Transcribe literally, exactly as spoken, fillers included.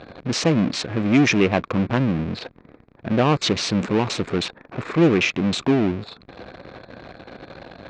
The saints have usually had companions, and artists and philosophers have flourished in schools.